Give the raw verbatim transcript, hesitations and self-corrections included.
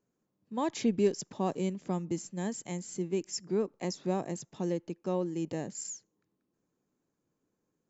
More tributes poured in from business and civics groups as well as political leaders.